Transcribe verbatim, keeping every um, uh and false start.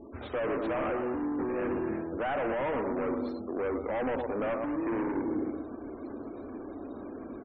So the time, and that alone was was almost enough to